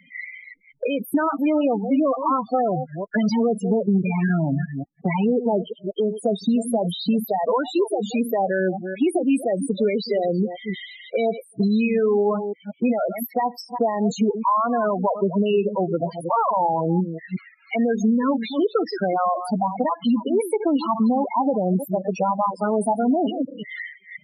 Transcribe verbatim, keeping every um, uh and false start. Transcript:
it's not really a real offer until it's written down, right? Like, it's a he said, she said, or she said, she said, or he said, he said situation. If you, you know, expect them to honor what was made over the phone, and there's no paper trail to back it up, you basically have no evidence that the job offer was ever made.